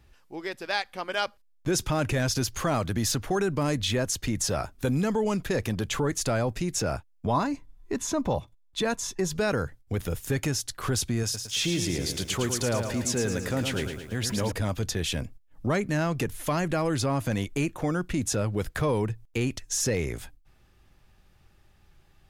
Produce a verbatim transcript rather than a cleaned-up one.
We'll get to that coming up. This podcast is proud to be supported by Jets Pizza, the number one pick in Detroit-style pizza. Why? It's simple. Jets is better. With the thickest, crispiest, cheesiest Detroit-style pizza in the country, there's no competition. Right now, get five dollars off any eight-corner pizza with code eight save.